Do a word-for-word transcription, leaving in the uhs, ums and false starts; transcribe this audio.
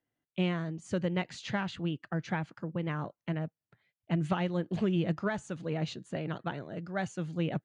And so the next trash week, our trafficker went out and a and violently, aggressively, I should say, not violently, aggressively